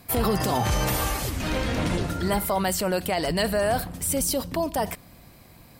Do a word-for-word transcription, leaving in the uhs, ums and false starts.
Faire autant. L'information locale à neuf heures, c'est sur Pontac.